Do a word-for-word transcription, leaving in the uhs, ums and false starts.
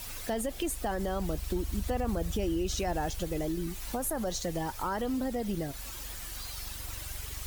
Kazakhstan ಮತ್ತು ಇತರ ಮಧ್ಯ ಏಷ್ಯಾ ರಾಷ್ಟ್ರಗಳಲ್ಲಿ ಹೊಸ ವರ್ಷದ ಆರಂಭದ ದಿನ.